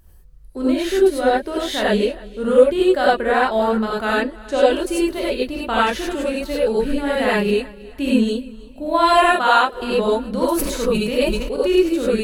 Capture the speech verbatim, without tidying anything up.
উনিশশো চুয়াত্তর সালে রোটি কাপড়া অর মাকান চলচ্চিত্রে একটি পার্শ্ব চরিত্রে অভিনয়ের আগে তিনি কুঁওয়ারা বাপ এবং দোস্ত ছবিতে অতিথি চরিত্রে